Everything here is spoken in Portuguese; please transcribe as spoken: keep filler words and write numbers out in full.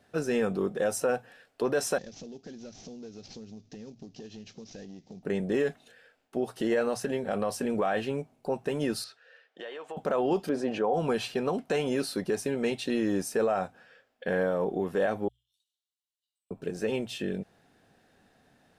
fazendo. Essa, toda essa, essa localização das ações no tempo que a gente consegue compreender, porque a nossa, a nossa linguagem contém isso. E aí eu vou para outros idiomas que não tem isso, que é simplesmente, sei lá, é, o verbo no presente,